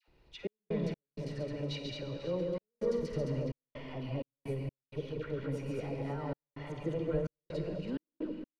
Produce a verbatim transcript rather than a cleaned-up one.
and had given frequency and now has given birth to you.